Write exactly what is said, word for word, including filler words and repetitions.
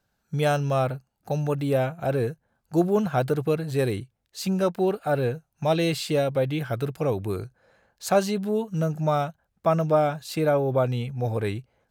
Myanmar, Cambodia आरो गुबुन हादोरफोर जेरै सिंगापुर आरो मलेशिया बायदि हादोरफोरावबो साजिबू नोंगमा पनबा चीराओबानी महरै